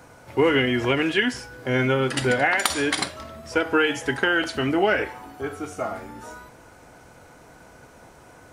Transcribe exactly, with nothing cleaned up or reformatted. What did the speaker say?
We're going to use lemon juice, and the, the acid separates the curds from the whey. It's a science.